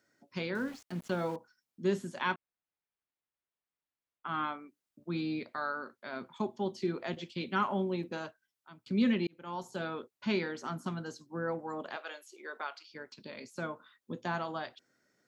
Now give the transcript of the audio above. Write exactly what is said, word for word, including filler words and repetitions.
payers. And so this is after um, we are uh, hopeful to educate not only the um, community, but also payers on some of this real world evidence that you're about to hear today. So with that, I'll let